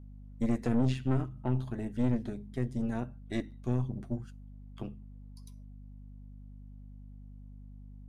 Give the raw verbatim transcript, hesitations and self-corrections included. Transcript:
Il est à mi-chemin entre les villes de Kadina et Port-Broughton.